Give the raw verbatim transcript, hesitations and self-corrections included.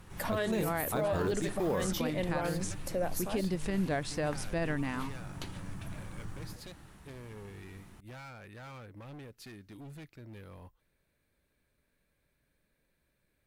kind of right, throw a little bit behind you and run to that side. We can defend ourselves better now. Jeg, jeg er meget mere til det udviklende og